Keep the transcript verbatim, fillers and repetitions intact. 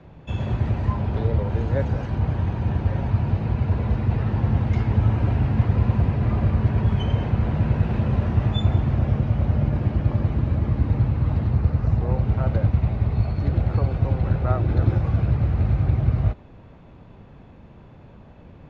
Tiền đổ đi hết rồi.